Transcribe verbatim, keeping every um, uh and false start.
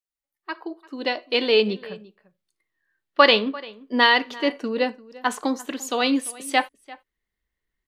a cultura helênica. Porém, na arquitetura, as construções se